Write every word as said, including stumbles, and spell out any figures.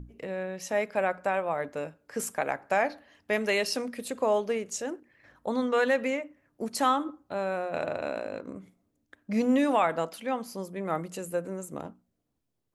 e, şey karakter vardı. Kız karakter. Benim de yaşım küçük olduğu için onun böyle bir uçan e, günlüğü vardı. Hatırlıyor musunuz bilmiyorum. Hiç izlediniz mi?